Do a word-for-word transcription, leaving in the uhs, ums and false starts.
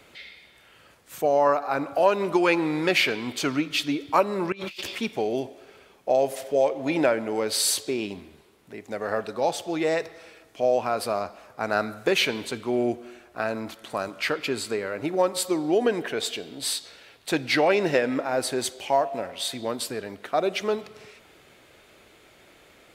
for an ongoing mission to reach the unreached people of what we now know as Spain. They've never heard the gospel yet. Paul has a, an ambition to go and plant churches there. And he wants the Roman Christians to join him as his partners. He wants their encouragement.